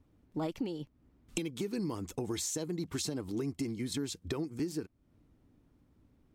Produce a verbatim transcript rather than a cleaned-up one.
Like me. In a given month, over seventy percent of LinkedIn users don't visit